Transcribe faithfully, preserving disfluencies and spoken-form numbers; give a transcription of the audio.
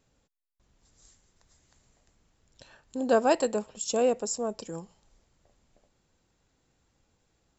ну давай тогда включай я посмотрю